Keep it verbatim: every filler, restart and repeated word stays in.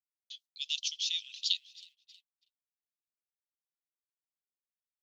O kadar çok şey var ki.